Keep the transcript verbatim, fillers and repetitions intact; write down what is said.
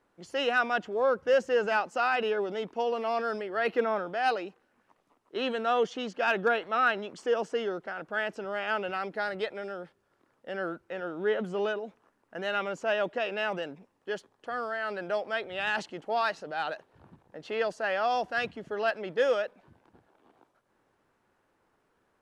You see how much work this is outside here with me pulling on her and me raking on her belly. Even though she's got a great mind, you can still see her kind of prancing around, and I'm kind of getting in her, in her, in her ribs a little. And then I'm going to say, okay, now then, just turn around and don't make me ask you twice about it. And she'll say, oh, thank you for letting me do it.